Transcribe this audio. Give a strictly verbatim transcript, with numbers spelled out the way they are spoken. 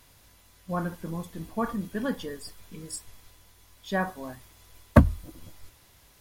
One of the most important villages is Javoi.